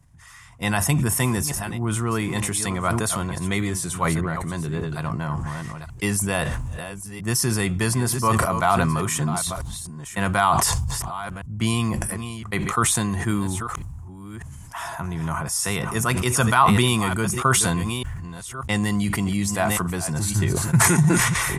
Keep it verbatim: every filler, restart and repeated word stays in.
And I think the thing that was really interesting about this one, and maybe this is why you recommended it, I don't know, is that this is a business book about emotions and about being a person who, I don't even know how to say it. It's like it's about being a good person, and then you can use that for business too.